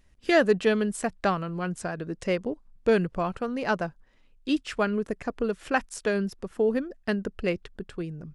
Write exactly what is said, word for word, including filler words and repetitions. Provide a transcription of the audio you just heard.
Here the Germans sat down on one side of the table, Bonaparte on the other, each one with a couple of flat stones before him and the plate between them.